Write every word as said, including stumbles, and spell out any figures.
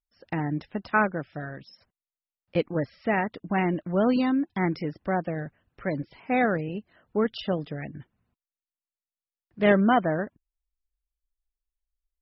and photographers. It was set when William and his brother, Prince Harry, were children. Their mother,